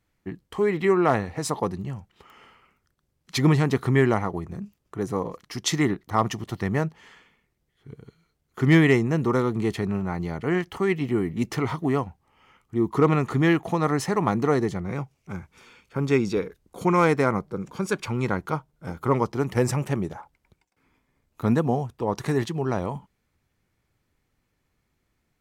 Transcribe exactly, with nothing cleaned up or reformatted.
토요일 일요일 날 했었거든요. 지금은 현재 금요일 날 하고 있는. 그래서 주 칠 일 다음 주부터 되면 그 금요일에 있는 노래가 경기의 재능은 아니야를 토요일 일요일 이틀 하고요. 그리고 그러면은 금요일 코너를 새로 만들어야 되잖아요. 예. 현재 이제 코너에 대한 어떤 컨셉 정리랄까? 예, 그런 것들은 된 상태입니다. 그런데 뭐 또 어떻게 될지 몰라요.